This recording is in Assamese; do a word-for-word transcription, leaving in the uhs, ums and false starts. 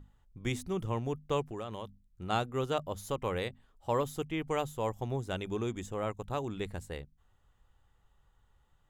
বিষ্ণুধৰ্মোত্তৰ পুৰাণত নাগ ৰজা অশ্বতৰে সৰস্বতীৰ পৰা স্বৰসমূহ জানিবলৈ বিচৰাৰ কথা উল্লেখ আছে।